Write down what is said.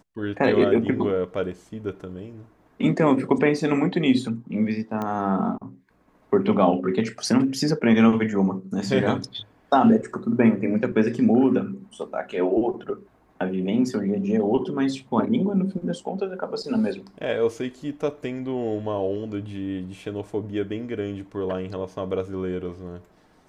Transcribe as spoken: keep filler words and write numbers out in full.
Por Cara, ter eu, uma eu fico. língua parecida também, né? Então, eu fico pensando muito nisso, em visitar Portugal, porque, tipo, você não precisa aprender novo idioma, né? Você já sabe, é, tipo, tudo bem, tem muita coisa que muda, o sotaque é outro, a vivência, o dia a dia é outro, mas, tipo, a língua, no fim das contas, acaba sendo a mesma. É, eu sei que tá tendo uma onda de, de xenofobia bem grande por lá em relação a brasileiros, né?